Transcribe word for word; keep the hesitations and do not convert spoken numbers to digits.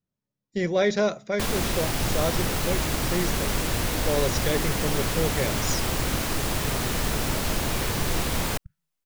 He later fatally shot Sergeant Fletcher Teasley while escaping from the courthouse.